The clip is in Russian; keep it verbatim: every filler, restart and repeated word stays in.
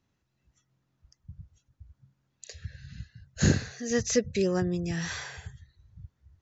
зацепила меня